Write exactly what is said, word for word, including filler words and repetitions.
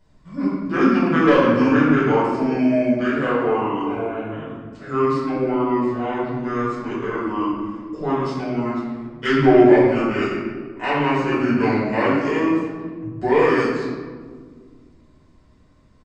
They do. They got it good. They make our food. They have our um hair stores, laundromats, whatever, corner stores. They go about their day. I'm not saying they don't like us, but